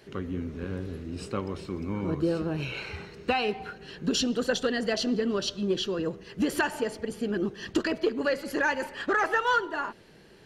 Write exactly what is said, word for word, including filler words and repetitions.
Pagimdė, jis tavo sūnus. O dievai. Taip, du šimtus aštuoniasdešimt dienų aš jį nešiojau. Visas jas prisimenu. Tu kaip tik buvai susiradęs Rozamundą!